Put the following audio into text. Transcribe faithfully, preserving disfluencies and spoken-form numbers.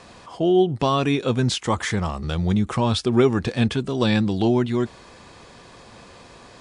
whole body of instruction on them when you cross the river to enter the land the Lord your